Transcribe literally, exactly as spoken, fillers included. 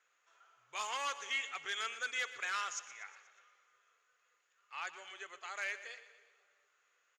बहुत ही अभिनंदनीय प्रयास किया। आज वो मुझे बता रहे थे